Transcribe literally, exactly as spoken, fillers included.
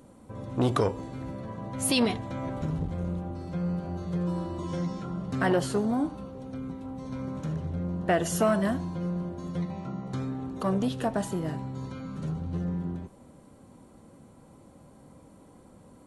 Nico. Sime. A lo sumo, persona con discapacidad.